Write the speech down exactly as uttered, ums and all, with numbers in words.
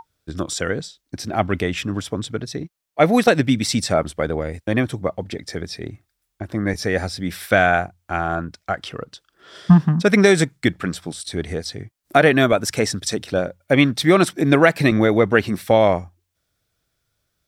is not serious. It's an abrogation of responsibility. I've always liked the B B C terms, by the way. They never talk about objectivity. I think they say it has to be fair and accurate. Mm-hmm. So I think those are good principles to adhere to. I don't know about this case in particular. I mean, to be honest, in The Reckoning, we're, we're breaking far